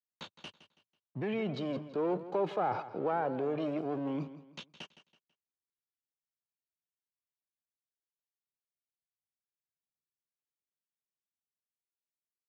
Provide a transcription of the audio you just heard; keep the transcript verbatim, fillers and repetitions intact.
Bíríìjì tó kọ́fà wà lórí omi.